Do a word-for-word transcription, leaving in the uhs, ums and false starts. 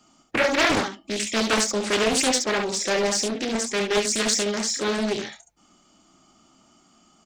Programa distintas conferencias para mostrar las últimas tendencias en astronomía.